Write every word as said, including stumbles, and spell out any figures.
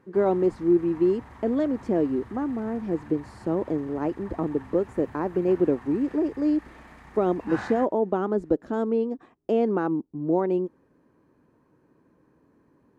Girl, Miss Ruby V, and let me tell you, my mind has been so enlightened on the books that I've been able to read lately, from Michelle Obama's Becoming and my morning